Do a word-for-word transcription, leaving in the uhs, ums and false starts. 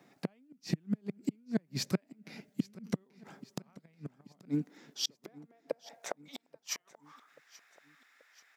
Der er ingen tilmelding, ingen registrering, ingen bøvl, bare ren underholdning. Så hver mandag klokken enogtyve